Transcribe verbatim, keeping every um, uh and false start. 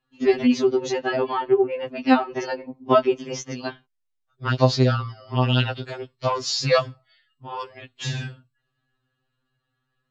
yhden riisuutumisen tai omaan duuniin, että mikä on teillä niin bucket listillä? Mä tosiaan mä oon aina tykännyt tanssia. Mä oon nyt